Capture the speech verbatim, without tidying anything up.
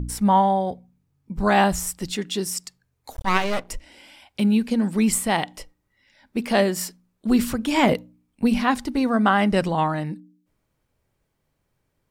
small breaths, that you're just quiet and you can reset. Because we forget. We have to be reminded, Lauren,